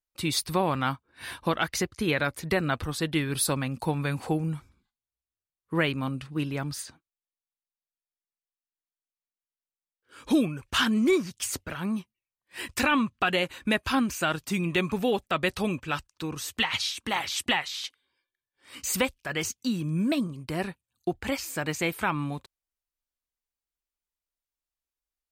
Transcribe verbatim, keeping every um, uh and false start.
Tyst vana har accepterat denna procedur som en konvention. Raymond Williams. Hon paniksprang. Trampade med pansartyngden på våta betongplattor, splash, splash, splash. Svettades i mängder och pressade sig framåt.